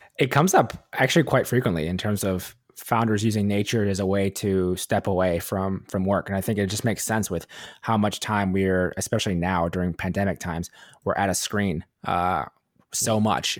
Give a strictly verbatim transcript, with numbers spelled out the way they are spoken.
It comes up actually quite frequently in terms of founders using nature as a way to step away from from work. And I think it just makes sense with how much time we're, especially now during pandemic times, we're at a screen uh, so much.